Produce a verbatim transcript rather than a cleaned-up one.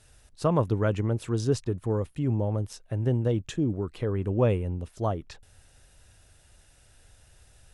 Some of the regiments resisted for a few moments, and then they too were carried away in the flight.